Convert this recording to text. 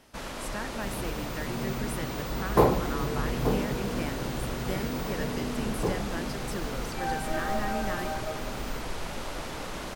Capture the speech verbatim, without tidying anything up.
Start by saving thirty-three percent with Prime on all body care and candles. Then get a fifteen step bunch of tools for just nine ninety-nine.